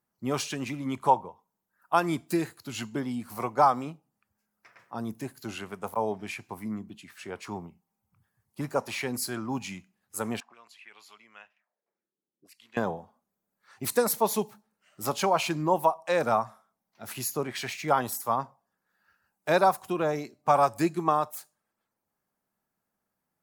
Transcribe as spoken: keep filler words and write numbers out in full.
nie oszczędzili nikogo. Ani tych, którzy byli ich wrogami, ani tych, którzy wydawałoby się powinni być ich przyjaciółmi. Kilka tysięcy ludzi zamieszkujących Jerozolimę zginęło. I w ten sposób zaczęła się nowa era w historii chrześcijaństwa. Era, w której paradygmat